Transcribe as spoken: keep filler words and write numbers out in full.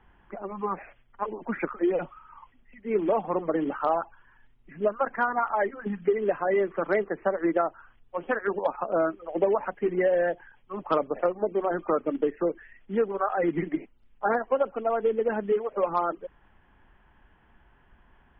amaba ku shaqeeya sidii loo horumarin lahaa isla markaana ay u hirgelin lahaayeen sarreynta sharciga oo sharcigu noqdo waxa keliya ee lagu kala baxo ummaduna ay kala dambayso iyaguna ay hirgelin qodobka labaad ee laga hadlayay wuxuu ahaa